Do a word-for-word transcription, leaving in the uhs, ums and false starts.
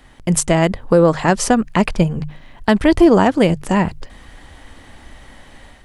Instead, we will have some acting, and pretty lively at that.